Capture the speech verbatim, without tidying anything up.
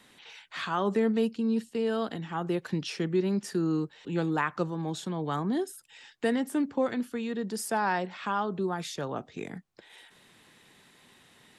how they're making you feel and how they're contributing to your lack of emotional wellness, then it's important for you to decide, how do I show up here?